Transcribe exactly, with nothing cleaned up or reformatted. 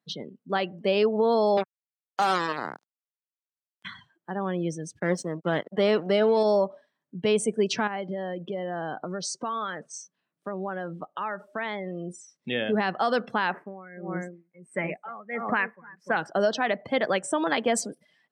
Like they will, uh, I don't want to use this person, but they they will basically try to get a, a response from one of our friends yeah. who have other platforms and say, oh, this platform sucks. Or they'll try to pit it. Like someone, I guess,